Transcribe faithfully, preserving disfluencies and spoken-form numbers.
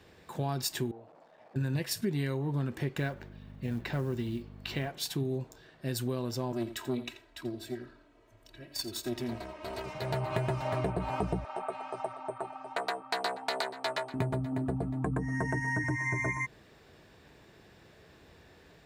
quads tool. In the next video, we're going to pick up and cover the caps tool as well as all the tweak tools here. Okay, so stay tuned.